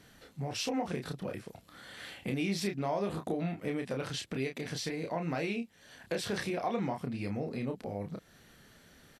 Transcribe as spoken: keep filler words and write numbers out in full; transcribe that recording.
Maar sommige het getwyfel. En Jesus het nader gekom en met hulle gespreek en gesê, aan my is gegee alle mag in die hemel en op aarde.